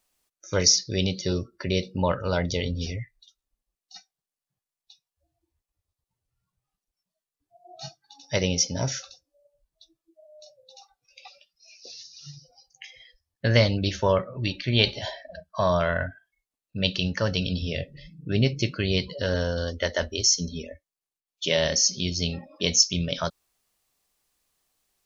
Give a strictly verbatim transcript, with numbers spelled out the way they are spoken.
First, we need to create more larger in here. I think it's enough. Then before we create or making coding in here, we need to create a database in here, just using P H P my